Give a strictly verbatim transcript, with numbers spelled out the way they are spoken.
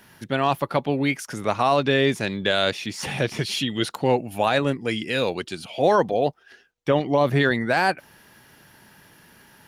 She's been off a couple of weeks because of the holidays, and uh, she said that she was, quote, violently ill, which is horrible. Don't love hearing that.